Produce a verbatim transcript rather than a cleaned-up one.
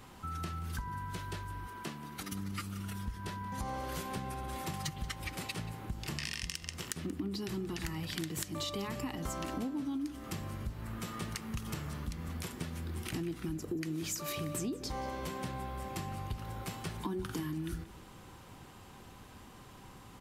Im unteren Bereich ein bisschen stärker als im oberen, damit man es oben nicht so viel sieht. Und dann